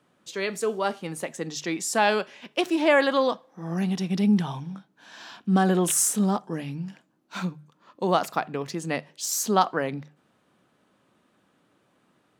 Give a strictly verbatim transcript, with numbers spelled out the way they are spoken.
I'm still working in the sex industry. So if you hear a little ring-a-ding-a-ding-dong, my little slut ring. Oh, that's quite naughty, isn't it? Slut ring.